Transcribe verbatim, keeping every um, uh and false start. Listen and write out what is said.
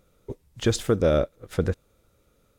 just for the for the